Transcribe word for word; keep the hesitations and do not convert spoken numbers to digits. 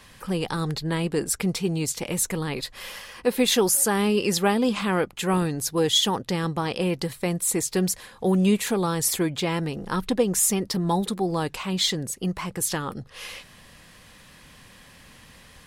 Armed neighbours continues to escalate. Officials say Israeli Harop drones were shot down by air defence systems or neutralised through jamming after being sent to multiple locations in Pakistan.